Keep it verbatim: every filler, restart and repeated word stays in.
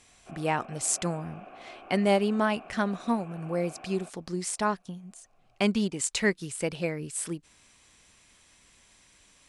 be out in the storm, and that he might come home and wear his beautiful blue stockings and eat his turkey, said Harry, sleep.